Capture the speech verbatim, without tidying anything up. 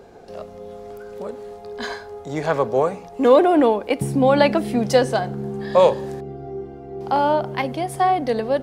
What? You have a boy? No, no, no. It's more like a future son. Oh. Uh, I guess I delivered